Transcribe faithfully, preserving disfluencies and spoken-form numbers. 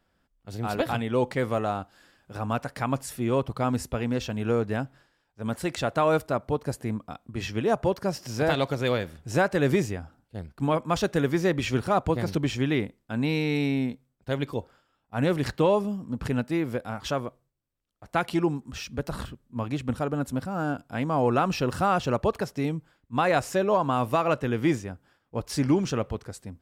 אז אני מצליח. אני לא עוקב על הרמת כמה צפיות או כמה מספרים יש, אני לא יודע. זה מצחיק, כשאתה אוהב את הפודקאסטים, בשבילי הפודקאסט זה... אתה לא כזה אוהב. זה הטלוויזיה. כן. כמו מה שהטלוויזיה היא בשבילך, הפודקאסט הוא בשבילי. אני... אתה אוהב לקרוא. אני אוהב לכתוב, מבחינתי, ועכשיו, אתה כאילו בטח מרגיש בינך לבין עצמך, האם העולם שלך, של הפודקאסטים, מה יעשה לו המעבר לטלוויזיה, או הצילום של הפודקאסטים.